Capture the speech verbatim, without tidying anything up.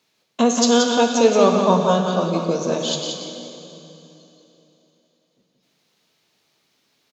از چند خط راه آهن خواهی گذشت.